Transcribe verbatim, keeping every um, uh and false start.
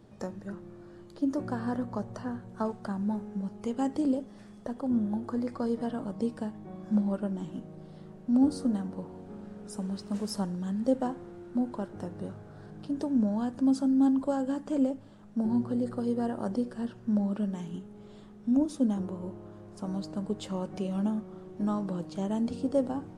କର୍ତ୍ତବ୍ୟ, କିନ୍ତୁ କାହାର କଥା ଆଉ କାମ ମୋତେ ବାଧିଲେ ତାକୁ ମୁହଁ ଖୋଲି କହିବାର ଅଧିକାର ମୋର ନାହିଁ। ମୁଁ ସୁନା ବୋହୂ, ସମସ୍ତଙ୍କୁ ସମ୍ମାନ ଦେବା ମୋ କର୍ତ୍ତବ୍ୟ, କିନ୍ତୁ ମୋ ଆତ୍ମସମ୍ମାନକୁ ଆଘାତ ହେଲେ ମୁହଁ ଖୋଲି କହିବାର ଅଧିକାର ମୋର ନାହିଁ। ମୁଁ ସୁନା ବୋହୂ, ସମସ୍ତଙ୍କୁ ଛଅ ତିଅଣ ନ ଭଜା ରାନ୍ଧିକି ଦେବା